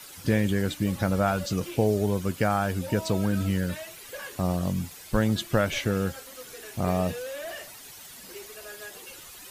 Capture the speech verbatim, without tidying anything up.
Danny Jacobs being kind of added to the fold of a guy who gets a win here, um, brings pressure, uh,